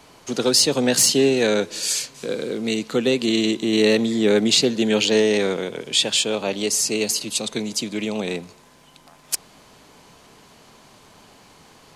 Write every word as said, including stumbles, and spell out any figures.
Je voudrais aussi remercier euh, euh, mes collègues et, et amis euh, Michel Desmurget, euh, chercheur à l'I S C, Institut de sciences cognitives de Lyon, et